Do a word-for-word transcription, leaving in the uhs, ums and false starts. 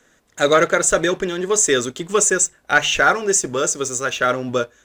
Agora eu quero saber a opinião de vocês. O que vocês acharam desse bus? Se vocês acharam um, bu